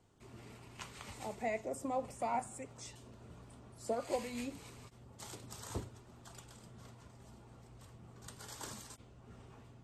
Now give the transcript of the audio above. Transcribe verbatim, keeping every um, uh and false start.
A pack of smoked sausage, circle beef,